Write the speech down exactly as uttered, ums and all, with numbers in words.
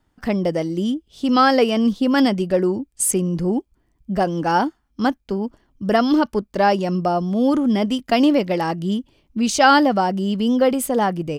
ಖಂಡದಲ್ಲಿ ಹಿಮಾಲಯನ್ ಹಿಮನದಿಗಳು ಸಿಂಧೂ, ಗಂಗಾ ಮತ್ತು ಬ್ರಹ್ಮಪುತ್ರ ಎಂಬ ಮೂರು ನದಿ ಕಣಿವೆಗಳಾಗಿ ವಿಶಾಲವಾಗಿ ವಿಂಗಡಿಸಲಾಗಿದೆ.